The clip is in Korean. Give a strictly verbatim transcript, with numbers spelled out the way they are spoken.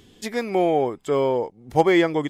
아직은 뭐 저 법에 의한 거기